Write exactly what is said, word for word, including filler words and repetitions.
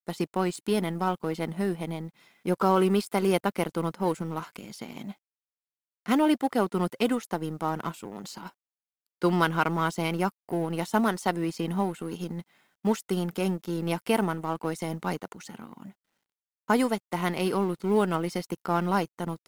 hyppäsi pois pienen valkoisen höyhenen, joka oli mistä lie takertunut housun lahkeeseen. Hän oli pukeutunut edustavimpaan asuunsa. Tummanharmaaseen jakkuun ja samansävyisiin housuihin, mustiin kenkiin ja kermanvalkoiseen paitapuseroon. Hajuvettä hän ei ollut luonnollisestikaan laittanut,